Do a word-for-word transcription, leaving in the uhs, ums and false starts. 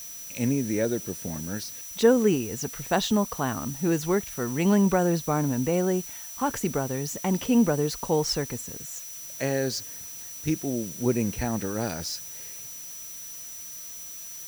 any of the other performers. Joe Lee is a professional clown who has worked for Ringling Brothers Barnum and Bailey, Hoxie Brothers, and King Brothers Cole Circuses. As people would encounter us,